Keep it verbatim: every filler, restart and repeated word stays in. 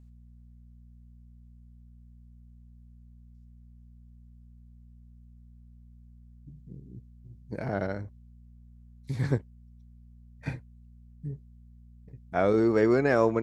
À. Ừ, vậy bữa nào mình